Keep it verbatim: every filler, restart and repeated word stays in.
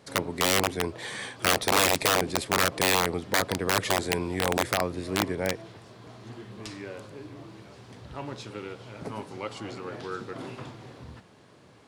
couple games, and uh, tonight he kind of just went out there and was barking directions, and you know we followed his lead tonight. The, uh, how much of it, I don't know if luxury is the right word, but